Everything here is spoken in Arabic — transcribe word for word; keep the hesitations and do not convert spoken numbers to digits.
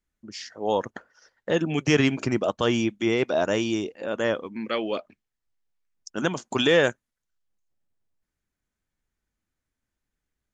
مش حوار. المدير يمكن يبقى طيب، يبقى رايق رايق مروق. انما في الكليه